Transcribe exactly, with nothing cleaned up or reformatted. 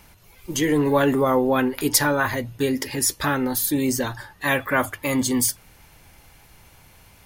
During World War One, Itala had built Hispano-Suiza aircraft engines.